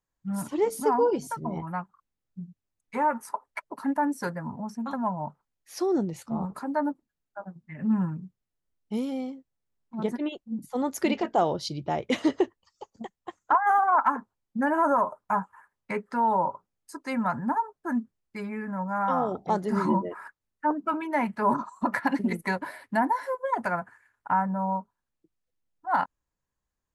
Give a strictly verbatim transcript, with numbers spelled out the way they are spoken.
うん、それすまあ、温ごいで泉すね。卵もなんか、うんいや、そう、結構簡単ですよ、でも、温泉あ、卵。そうなんですうん、か？簡単な、なんで、うん。ええ、まあ、ぜ逆に、うんその作り方を知りたい。ああ、あ、なるほど。あ、えっと、ちょっと今、何分っていうのが、ああ、えっと、全然全然。ちゃんと見ないとわかんないうん。んですけど、ななふんぐらいだったかな。あの、まあ